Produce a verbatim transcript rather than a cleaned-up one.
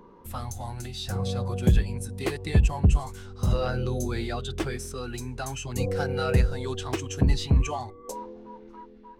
泛黄理想，小狗追着影子跌跌撞撞，河岸芦苇摇着褪色铃铛，说你看那里很有长出春天形状。